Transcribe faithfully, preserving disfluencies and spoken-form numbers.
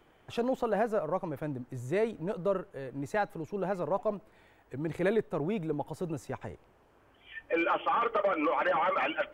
عشان نوصل لهذا الرقم يا فندم، ازاي نقدر نساعد في الوصول لهذا الرقم من خلال الترويج لمقاصدنا السياحيه؟ الاسعار طبعا عليها عامل